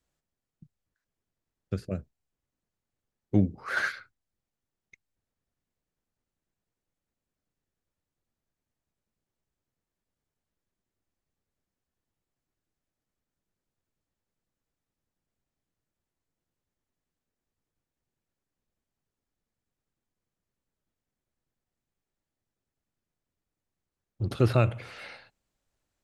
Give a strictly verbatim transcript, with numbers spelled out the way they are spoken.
Das war. Uh. Interessant.